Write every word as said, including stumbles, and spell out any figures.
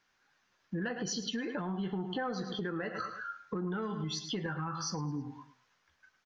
Le lac est situé à environ quinze kilomètres au nord du Skeiðarársandur.